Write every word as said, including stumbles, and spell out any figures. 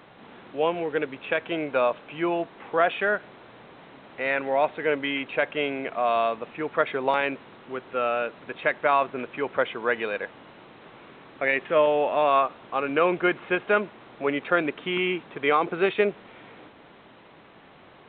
One, we're going to be checking the fuel pressure, and we're also going to be checking uh, the fuel pressure lines with the, the check valves and the fuel pressure regulator. Okay, so uh, on a known good system, when you turn the key to the on position,